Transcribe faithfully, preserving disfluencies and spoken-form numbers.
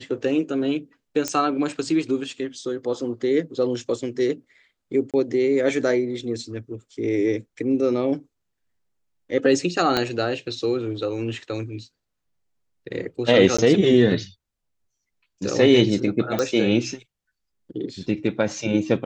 que eu tenho, também pensar em algumas possíveis dúvidas que as pessoas possam ter, os alunos possam ter, e eu poder ajudar eles nisso, né? Porque, querendo ou não, é para isso que a gente está lá, né? Ajudar as pessoas, os alunos que estão é, cursando É, aquela isso aí. disciplina. Isso Então, aí, a tem que gente se tem que ter preparar bastante. paciência. A gente Isso. tem que ter paciência